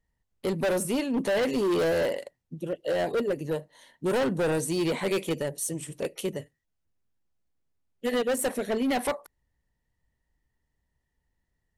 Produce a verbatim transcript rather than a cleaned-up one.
البرازيل متهيألي آه، در... آه، أقول لك ده درال البرازيلي حاجة كده، بس مش متأكدة. أنا بس فخليني أفكر.